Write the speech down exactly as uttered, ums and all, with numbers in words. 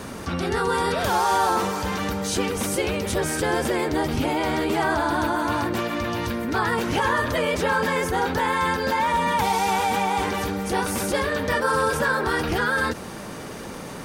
In the window, she's seen sisters in the canyon. My cathedral is the Badlands. Dust and devils on my con-